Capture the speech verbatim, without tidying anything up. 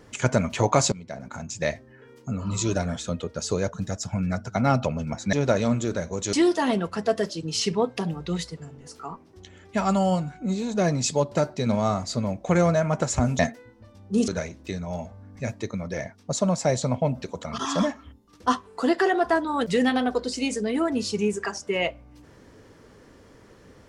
生き方の教科書みたいな感じで、あのにじゅう代の人にとってはそう役に立つ本になったかなと思いますね。じゅう代、よんじゅう代、ごじゅう代。じゅう代の方たちに絞ったのはどうしてなんですか？いや、あのにじゅう代に絞ったっていうのは、そのこれをねまたさんじゅうねんにじゅう代っていうのをやっていくので、その最初の本ってことなんですよね。ああ、これからまたあのじゅうななのことシリーズのようにシリーズ化して